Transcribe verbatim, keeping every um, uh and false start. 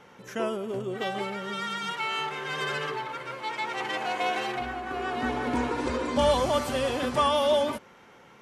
不知道